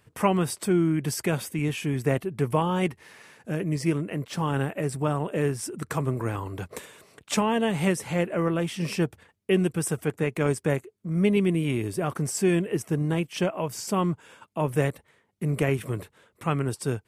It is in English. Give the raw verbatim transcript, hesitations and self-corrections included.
promised to discuss the issues that divide uh, New Zealand and China, as well as the common ground. China has had a relationship in the Pacific that goes back many, many years. Our concern is the nature of some of that engagement. Prime Minister